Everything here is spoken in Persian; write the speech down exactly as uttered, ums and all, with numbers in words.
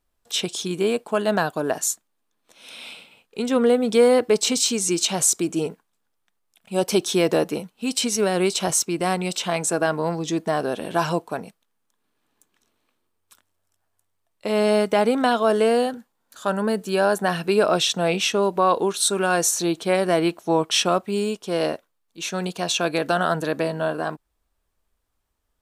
چکیده کل مقاله است. این جمله میگه به چه چیزی چسبیدین یا تکیه دادین؟ هیچ چیزی برای چسبیدن یا چنگ زدن به اون وجود نداره. رها کنید. در این مقاله خانم دیاز نحوه آشناییشو با اورسولا استریکر در یک ورکشاپی که ایشون یک از شاگردان آندره برناردن